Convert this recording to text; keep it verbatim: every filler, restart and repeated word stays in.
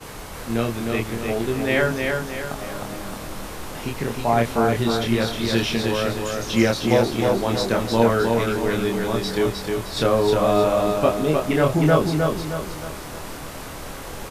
know that they can hold him there. He could apply for his G S position or G S low, you know, one step lower anywhere that he wants to. So, uh, but you know, who knows? Who knows?